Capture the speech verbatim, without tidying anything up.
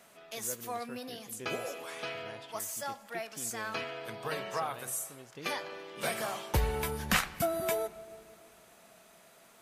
It's four minutes. What's up, Brave Sound? And Brave Prophets. Let go.